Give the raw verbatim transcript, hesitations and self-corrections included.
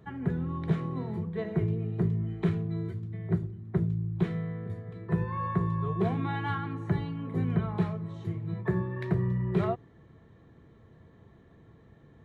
A new day. The woman I'm thinking of, she loves